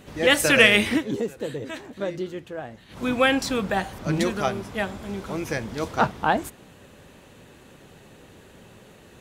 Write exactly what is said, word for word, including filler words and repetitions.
Yesterday. Yesterday. What did you try? We went to a bath. A new con. Yeah, a new con. Onsen, ryokan. Ice?